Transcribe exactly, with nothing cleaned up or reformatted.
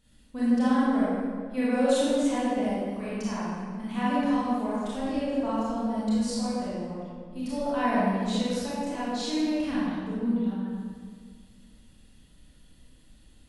When the dawn broke, he arose from his heavy bed in the great tower, and having called forth twenty of the Bothwell men to escort their lord, he told Ireland he should expect to have a cheery account of the wounded man.